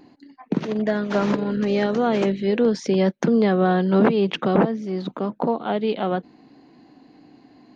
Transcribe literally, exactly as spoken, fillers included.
Indangamuntu yabaye virusi yatumye abantu bicwa bazizwa ko ari Abatutsi